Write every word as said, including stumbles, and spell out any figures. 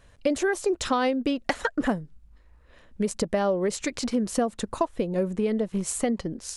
Interesting time be... Mister Bell restricted himself to coughing over the end of his sentence.